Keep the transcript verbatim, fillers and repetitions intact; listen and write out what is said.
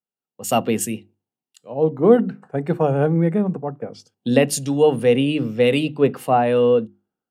What's up, A C? All good. Thank you for having me again on the podcast. Let's do a very, very quick fire